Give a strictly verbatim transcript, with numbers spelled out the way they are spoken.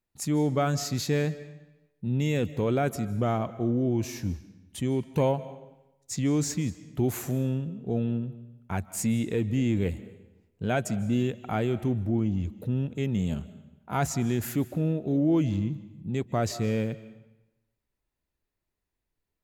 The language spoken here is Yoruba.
tí ó bá ń ṣiṣẹ́ ní ẹ̀tọ́ láti gba owó oṣù tí ó tọ́ tí ó sì tó fún òun àti ẹbí rẹ̀ láti gbé ayé tó buyì kún ènìyàn. A sì lè fi kún owó yìí nípasẹ̀